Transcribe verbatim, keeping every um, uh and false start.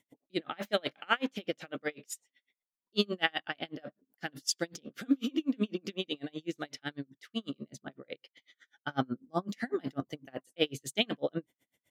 you know, I feel like I take a ton of breaks in that I end up kind of sprinting from meeting to meeting to meeting, and I use my time in between as my break. Um, long term, I don't think that's a sustainable. And